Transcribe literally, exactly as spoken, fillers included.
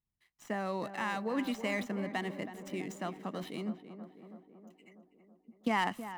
So, uh, what would you say are some of the benefits to self-publishing? Yes.